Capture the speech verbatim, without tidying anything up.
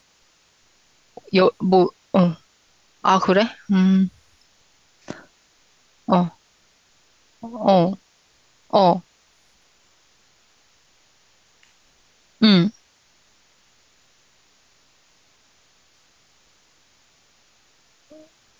여, 뭐, 어. 아, 그래? 음, 어, 어, 어, 음,